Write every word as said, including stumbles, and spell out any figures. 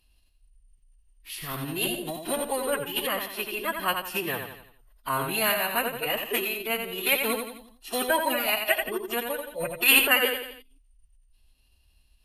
সামনে নতুন কোনো দিন আসছে কিনা ভাবছি না। আমি আর আমার গ্যাস সিলিন্ডার মিলে তো ছোট করে একটা উদযাপন করতেই পারি।